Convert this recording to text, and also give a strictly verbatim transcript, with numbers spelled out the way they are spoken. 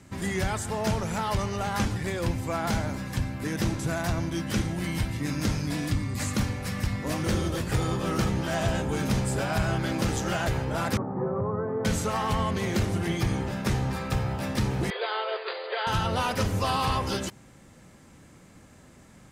The asphalt howling like hellfire. There's no time to get weak in the knees. Under the cover of night, when the timing was right, like a glorious army of three, we light up the sky like a father.